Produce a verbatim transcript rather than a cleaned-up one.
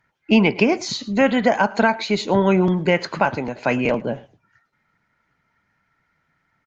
Yn 'e gids wurde de attraksjes oanjûn dêr't koartingen foar jilde.